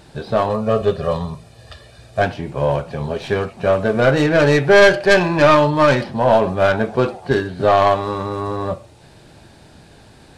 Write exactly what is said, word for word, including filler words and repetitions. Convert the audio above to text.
The sound of the drum. And she bought him a shirt of the very, very best, and now my small man put his on.